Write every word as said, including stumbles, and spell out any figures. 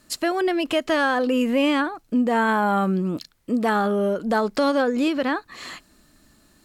Es veu una miqueta la idea de, del, del to del llibre